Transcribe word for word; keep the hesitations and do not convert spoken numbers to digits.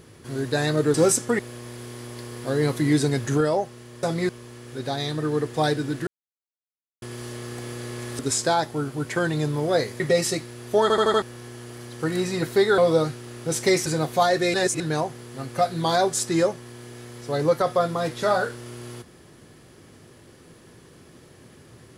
The diameter, so this is pretty, or you know, if you're using a drill, some use, the diameter would apply to the drill. For the stack, we're, we're turning in the lathe. Pretty basic formula. It's pretty easy to figure out. The, this case is in a five eighths mill. I'm cutting mild steel. So I look up on my chart.